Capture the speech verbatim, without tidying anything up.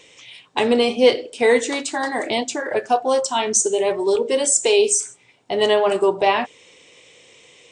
I'm going to hit carriage return or enter a couple of times so that I have a little bit of space, and then I want to go back